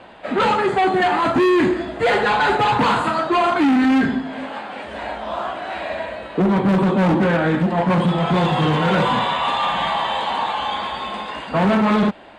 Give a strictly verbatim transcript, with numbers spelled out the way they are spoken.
Lo mismo que a ti, ¿quién ya me está pasando a mí? Un aplauso a todos ustedes ahí, un aplauso, un aplauso, se lo merecen. Nos vemos.